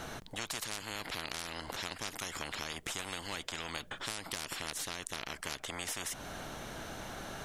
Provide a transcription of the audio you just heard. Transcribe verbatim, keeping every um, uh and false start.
ยุติท่าเรือผางอ่างทางภาคใต้ของไทยเพียงหนึ่งร้อยกิโลเมตรห่างจากหาดทรายตากอากาศที่มีชื่อ